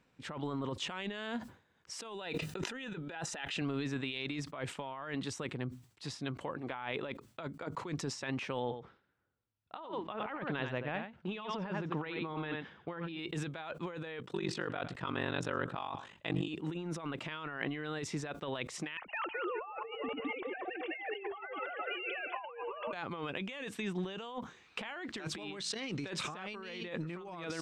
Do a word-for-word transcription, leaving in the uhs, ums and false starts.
Trouble in Little China. So, like, three of the best action movies of the eighties by far, and just, like, an just an important guy, like, a, a quintessential... Oh, I, I recognize that guy. He also has a great moment where he is about, where the police are about to come in, as I recall, and he leans on the counter, and you realize he's at the, like, snap... that moment. Again, it's these little character beats. That's what we're saying. These tiny, nuanced